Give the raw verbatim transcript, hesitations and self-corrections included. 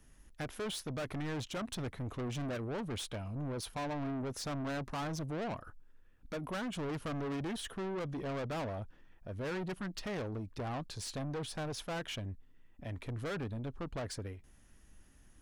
At first the buccaneers jumped to the conclusion that Wolverstone was following with some rare prize of war, but gradually from the reduced crew of the Arabella a very different tale leaked out to stem their satisfaction and convert it into perplexity.